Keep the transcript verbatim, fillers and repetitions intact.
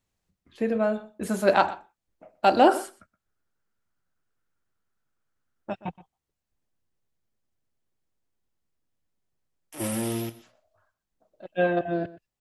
Fledermaus. Ist das ein A Atlas? Äh,